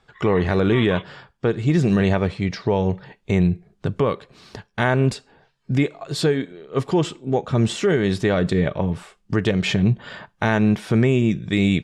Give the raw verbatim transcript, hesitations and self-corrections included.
Glory Hallelujah, but he doesn't really have a huge role in the book. And the so, of course, what comes through is the idea of redemption. And for me, the